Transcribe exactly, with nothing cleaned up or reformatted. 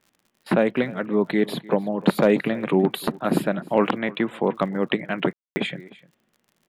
Cycling advocates promote cycling routes as an alternative for commuting and recreation.